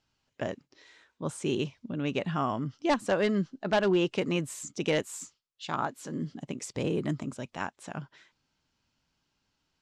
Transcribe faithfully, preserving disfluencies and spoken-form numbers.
but we'll see when we get home. Yeah, so in about a week, it needs to get its shots and I think spayed and things like that. So